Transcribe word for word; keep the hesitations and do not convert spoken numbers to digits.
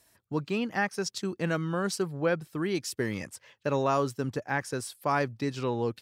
will gain access to an immersive Web three experience that allows them to access five digital locations